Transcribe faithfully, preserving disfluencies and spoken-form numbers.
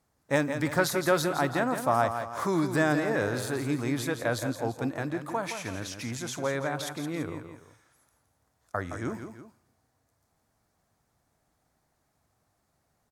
And because he doesn't identify who then is, he leaves it as an open-ended question. It's Jesus' way of asking you, are you?